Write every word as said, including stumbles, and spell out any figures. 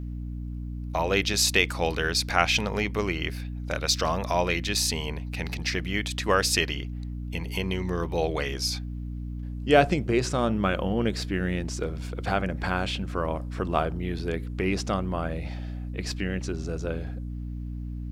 All Ages stakeholders passionately believe that a strong All Ages scene can contribute to our city in innumerable ways. Yeah, I think based on my own experience of, of having a passion for for live music, based on my experiences as a